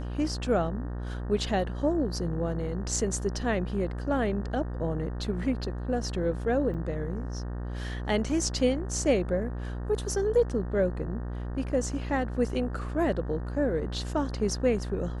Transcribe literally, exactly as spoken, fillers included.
His drum, which had holes in one end since the time he had climbed up on it to reach a cluster of rowan berries, and his tin saber, which was a little broken because he had with incredible courage fought his way through a